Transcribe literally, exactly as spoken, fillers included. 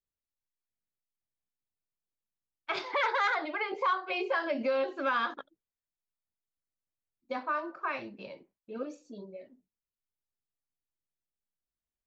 你不能唱悲伤的歌是吧？比较欢快一点，流行的。